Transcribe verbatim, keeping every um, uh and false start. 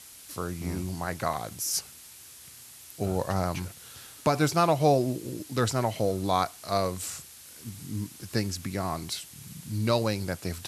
for you, mm. my gods. Or, um, but there's not a whole there's not a whole lot of things beyond knowing that they've